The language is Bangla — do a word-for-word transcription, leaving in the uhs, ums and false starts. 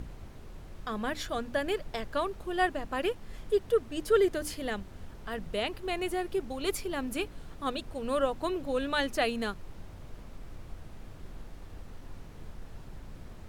আমার সন্তানের অ্যাকাউন্ট খোলার ব্যাপারে একটু বিচলিত ছিলাম আর ব্যাঙ্ক ম্যানেজারকে বলেছিলাম যে আমি কোনওরকম গোলমাল চাই না।